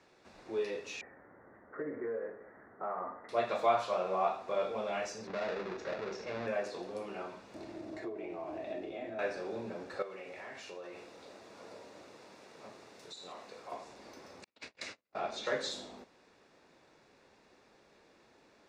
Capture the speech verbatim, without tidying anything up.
which pretty good. Um, like the flashlight a lot, but one of the nice things about it was that it was anodized aluminum coating on it, and the anodized aluminum coating actually oh, just knocked it off. Uh, strikes